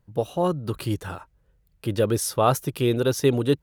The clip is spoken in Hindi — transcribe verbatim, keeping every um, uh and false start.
बहुत दुखी था कि जब इस स्वास्थ्य केंद्र से मुझे